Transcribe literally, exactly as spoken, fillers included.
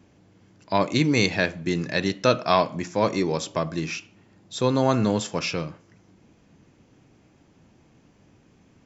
or it may have been edited out before it was published, so no one knows for sure.